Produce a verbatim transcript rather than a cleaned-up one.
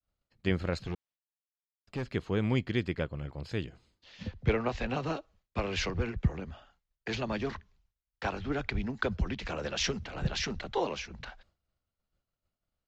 de Infraestructura que fue moi crítica con el Concello. Pero no hace nada para resolver el problema. Es la mayor caradura que vi nunca en política, la de la Xunta, la de la Xunta, toda la Xunta.